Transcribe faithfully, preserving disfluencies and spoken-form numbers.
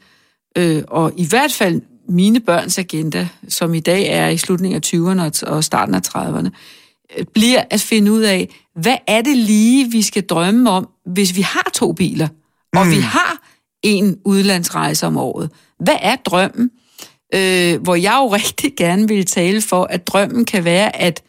Øh, og i hvert fald mine børns agenda, som i dag er i slutningen af tyverne og starten af trediverne, bliver at finde ud af, hvad er det lige, vi skal drømme om, hvis vi har to biler, og mm. vi har en udlandsrejse om året. Hvad er drømmen? Øh, hvor jeg jo rigtig gerne vil tale for, at drømmen kan være, at